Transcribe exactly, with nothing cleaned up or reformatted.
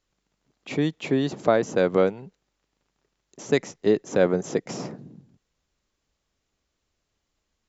three three five seven six eight seven six